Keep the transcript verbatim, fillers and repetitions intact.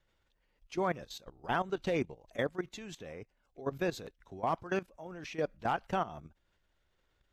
Join us around the table every Tuesday or visit cooperative ownership dot com